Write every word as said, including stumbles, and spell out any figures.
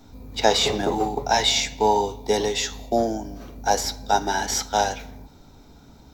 چشم او اشک و دلش خون از غم اصغر.